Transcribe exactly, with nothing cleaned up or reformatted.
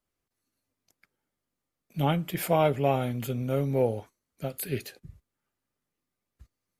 Ninety-five lines and no more, that's it.